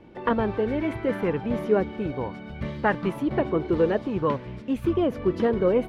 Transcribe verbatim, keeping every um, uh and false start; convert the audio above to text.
a mantener este servicio activo. Participa con tu donativo y sigue escuchando este